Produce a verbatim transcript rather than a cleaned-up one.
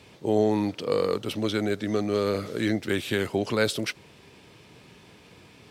Und äh, das muss ja nicht immer nur irgendwelche Hochleistungssportler